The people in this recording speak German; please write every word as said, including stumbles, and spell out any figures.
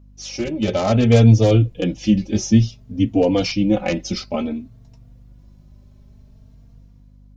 es schön gerade werden soll, empfiehlt es sich, die Bohrmaschine einzuspannen.